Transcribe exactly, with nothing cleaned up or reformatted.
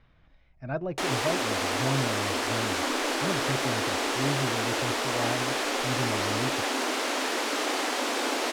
And I'd like to invite you to join me on this journey. I'm going to take you on a crazy roller coaster ride using a link